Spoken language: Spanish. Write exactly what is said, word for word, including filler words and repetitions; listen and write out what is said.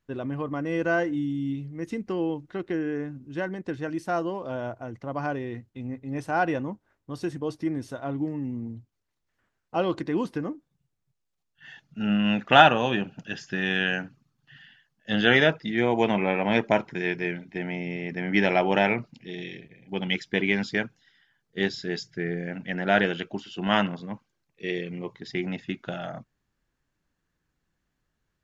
de la mejor manera y me siento, creo que realmente realizado ah, al trabajar eh, en, en esa área, ¿no? No sé si vos tienes algún, algo que te guste, ¿no? Mm, claro, obvio. Este, en realidad yo, bueno, la, la mayor parte de, de- de mi, de mi vida laboral, eh, bueno, mi experiencia es este, en el área de recursos humanos, ¿no? En lo que significa